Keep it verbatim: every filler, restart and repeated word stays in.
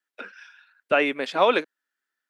طيب ماشي هقول لك